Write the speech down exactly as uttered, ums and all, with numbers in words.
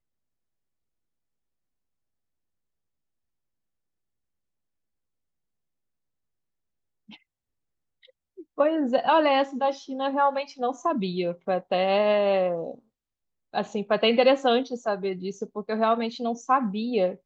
Pois é, olha, essa da China eu realmente não sabia. Foi até, assim, foi até interessante saber disso, porque eu realmente não sabia